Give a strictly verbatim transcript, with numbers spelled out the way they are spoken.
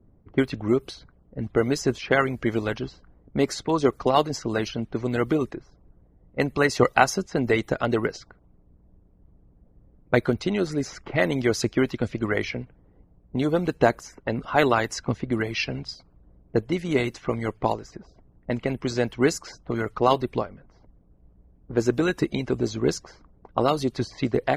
security groups, and permissive sharing privileges may expose your cloud installation to vulnerabilities and place your assets and data under risk. By continuously scanning your security configuration, NewVim detects and highlights configurations that deviate from your policies and can present risks to your cloud deployments. Visibility into these risks allows you to see the